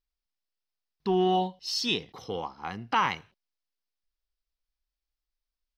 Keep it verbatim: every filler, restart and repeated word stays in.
多谢款待。